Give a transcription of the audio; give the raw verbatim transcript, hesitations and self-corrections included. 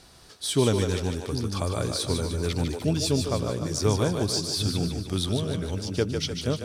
sur l'aménagement des postes de travail, sur l'aménagement des conditions de travail, les horaires aussi, selon les besoins et le handicap de chacun.